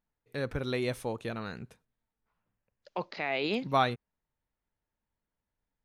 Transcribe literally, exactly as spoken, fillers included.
eh, per l'A F O chiaramente. Ok. Vai.